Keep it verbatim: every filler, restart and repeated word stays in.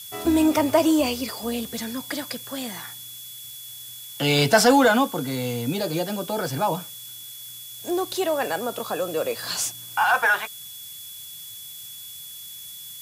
Me encantaría ir, Joel, pero no creo que pueda. Eh, ¿Estás segura, no? Porque mira que ya tengo todo reservado, ¿eh? No quiero ganarme otro jalón de orejas. Ah, pero sí.